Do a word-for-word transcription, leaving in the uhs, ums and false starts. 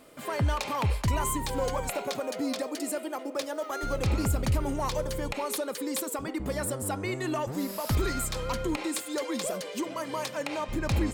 Find out pound, classic flow, where we step up on the beat. We deserving a movement, and nobody gonna please. I'm coming one, all the fake ones on the fleece. I'm in the payers, I'm in the love, but please, I do this for a reason. You mind my end up in a priest.